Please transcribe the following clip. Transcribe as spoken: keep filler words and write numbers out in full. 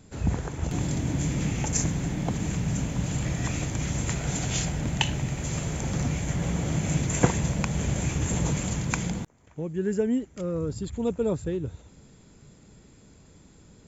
Bon bien les amis, euh, c'est ce qu'on appelle un fail.